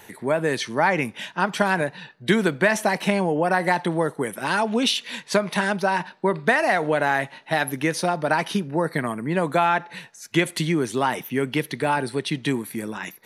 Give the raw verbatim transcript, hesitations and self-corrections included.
Whether it's writing, I'm trying to do the best I can with what I got to work with. I wish sometimes I were better at what I have the gifts of, but I keep working on them. You know, God's gift to you is life. Your gift to God is what you do with your life.